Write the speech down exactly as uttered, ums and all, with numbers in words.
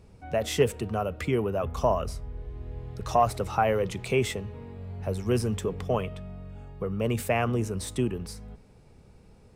That shift did not appear without cause. The cost of higher education has risen to a point where many families and students